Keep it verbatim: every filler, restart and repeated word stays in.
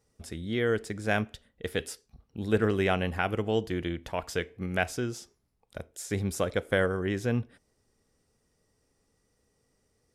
Once a year it's exempt. If it's literally uninhabitable due to toxic messes, that seems like a fairer reason.